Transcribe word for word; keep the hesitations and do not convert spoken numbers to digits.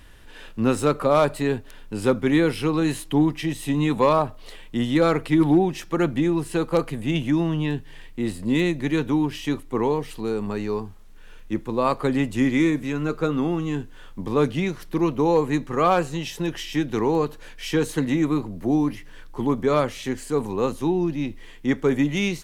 На закате забрезжила из тучи синева, и яркий луч пробился, как в июне, из дней грядущих в прошлое мое. И плакали деревья накануне благих трудов и праздничных щедрот, счастливых бурь, клубящихся в лазури, и повелись